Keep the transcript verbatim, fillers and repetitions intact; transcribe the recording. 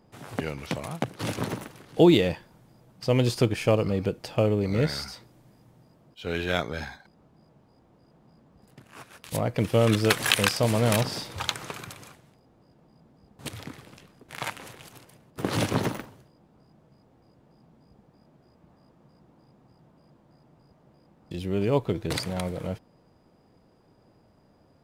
You on the fire? Oh yeah. Someone just took a shot at me but totally missed. Yeah. So he's out there. Well, that confirms that there's someone else. It's really awkward because now I've got no...